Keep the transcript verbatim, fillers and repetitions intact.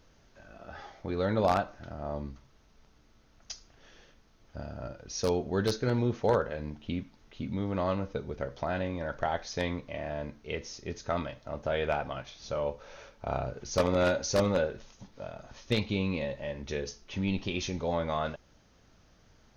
uh, we learned a lot. Um, uh, so we're just going to move forward and keep keep moving on with it, with our planning and our practicing, and it's it's coming. I'll tell you that much. So uh, some of the some of the uh, thinking and, and just communication going on.